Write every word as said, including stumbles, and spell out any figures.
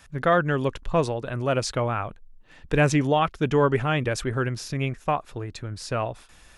The gardener looked puzzled and let us go out, but as he locked the door behind us, we heard him singing thoughtfully to himself.